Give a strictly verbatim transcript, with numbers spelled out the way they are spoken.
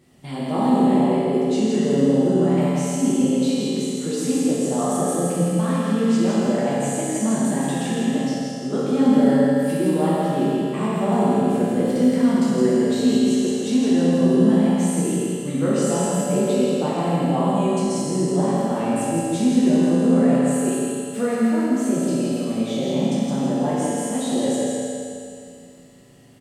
Add volume edit with Juvederm Voluma M C in the cheeks. Perceive themselves as looking five years younger at six months after treatment. Look younger, feel like you. Add volume for lift and contour in the cheeks with Juvederm Voluma M C. Reverse signs of aging by adding volume to smooth laugh lines with Juvederm Voluma M C. For important safety information and to find a licensed specialist,